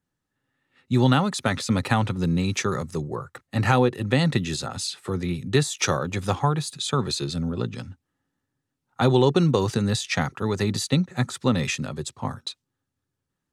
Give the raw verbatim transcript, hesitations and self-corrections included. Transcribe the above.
You will now expect some account of the nature of the work and how it advantages us for the discharge of the hardest services in religion. I will open both in this chapter with a distinct explanation of its parts.